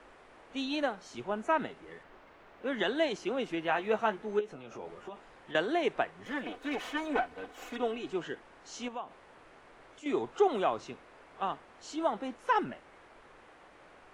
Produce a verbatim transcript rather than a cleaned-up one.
第一呢，喜欢赞美别人。因为人类行为学家约翰·杜威曾经说过，说人类本质里最深远的驱动力就是希望具有重要性啊，希望被赞美。